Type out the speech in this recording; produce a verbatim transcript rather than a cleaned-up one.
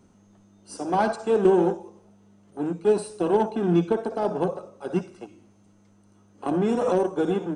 समाज के लोग, उनके स्तरों की निकटता बहुत अधिक थी। अमीर और गरीब